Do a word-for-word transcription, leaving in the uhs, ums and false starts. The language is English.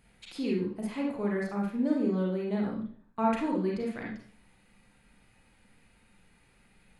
Q, as headquarters are familiarly known, are totally different.